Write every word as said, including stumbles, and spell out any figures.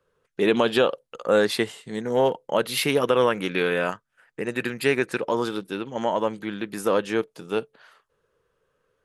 Benim acı e, şey benim o acı şeyi Adana'dan geliyor ya. Beni dürümcüye götür, az acılı dedim ama adam güldü, bizde acı yok dedi.